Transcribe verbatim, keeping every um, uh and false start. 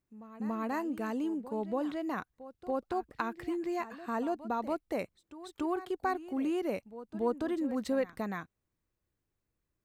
ᱢᱟᱲᱟᱝ ᱜᱟᱹᱞᱤᱢ ᱜᱚᱵᱚᱞ ᱨᱮᱱᱟᱜ ᱯᱚᱛᱚᱵ ᱟᱹᱠᱷᱨᱤᱧ ᱨᱮᱭᱟᱜ ᱦᱟᱞᱚᱛ ᱵᱟᱵᱚᱫᱛᱮ ᱥᱴᱳᱨ ᱠᱤᱯᱟᱨ ᱠᱩᱞᱤᱭᱮ ᱨᱮ ᱵᱚᱛᱚᱨᱤᱧ ᱵᱩᱡᱷᱟᱹᱣ ᱮᱫ ᱠᱟᱱᱟ ᱾